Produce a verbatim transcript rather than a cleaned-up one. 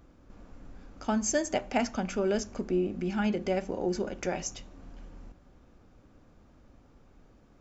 concerns that pest controllers could be behind the deaths were also addressed